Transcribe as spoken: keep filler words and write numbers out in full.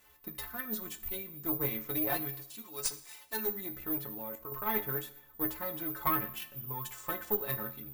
The times which paved the way for the advent of feudalism and the reappearance of large proprietors were times of carnage and the most frightful anarchy.